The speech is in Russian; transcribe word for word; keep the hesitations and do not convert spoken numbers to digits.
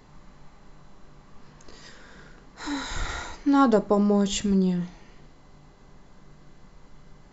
надо помочь мне